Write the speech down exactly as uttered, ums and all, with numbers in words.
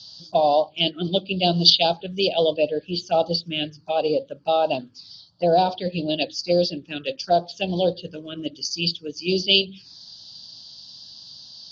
fall, and when looking down the shaft of the elevator, he saw this man's body at the bottom. Thereafter, he went upstairs and found a truck similar to the one the deceased was using.